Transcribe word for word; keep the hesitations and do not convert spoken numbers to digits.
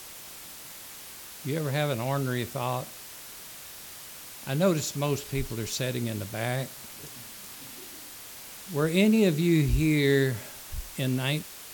You ever have an ornery thought? I notice most people are sitting in the back. Were any of you here in nineteen